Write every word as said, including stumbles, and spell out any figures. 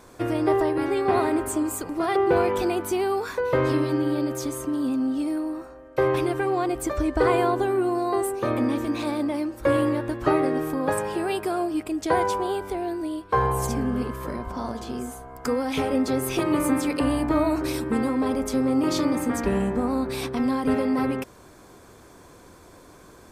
Even if I really wanted to, so what more can I do? Here in the end it's just me and you. I never wanted to play by all the rules, and knife in hand I'm playing out the part of the fool. So here we go, you can judge me thoroughly. It's too late for apologies. Go ahead and just hit me since you're able. We know my determination isn't stable. I'm not even mad because